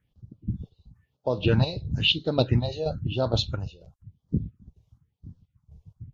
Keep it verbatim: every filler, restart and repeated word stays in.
Pel gener, així que matineja ja vespreja.